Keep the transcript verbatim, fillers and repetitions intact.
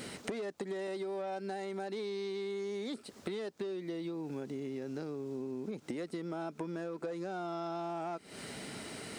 Приятелею Анной Марии, приятелею Мария, ну, ты этим апумел кайгак.